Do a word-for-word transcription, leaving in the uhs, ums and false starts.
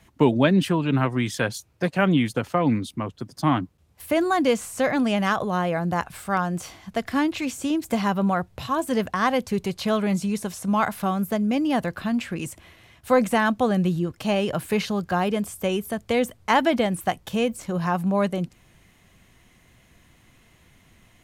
But when children have recess, they can use their phones most of the time. Finland is certainly an outlier on that front. The country seems to have a more positive attitude to children's use of smartphones than many other countries. For example, in the U K, official guidance states that there's evidence that kids who have more than